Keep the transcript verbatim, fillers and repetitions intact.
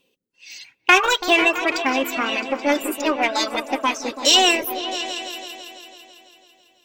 Finally, Candace returns home and proposes to Willow, but the question is,